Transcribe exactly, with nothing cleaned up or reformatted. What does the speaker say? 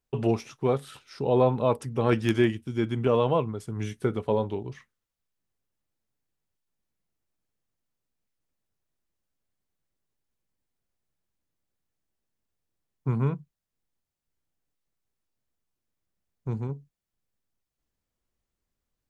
boşluk var. Şu alan artık daha geriye gitti dediğim bir alan var mı? Mesela müzikte de falan da olur. Hı hı. Hı hı.